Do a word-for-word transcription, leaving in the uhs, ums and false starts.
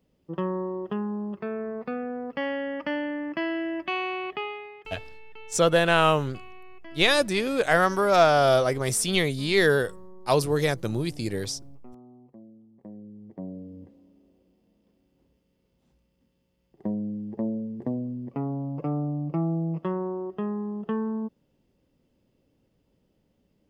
So then, um, yeah, dude, I remember, uh, like my senior year, I was working at the movie theaters.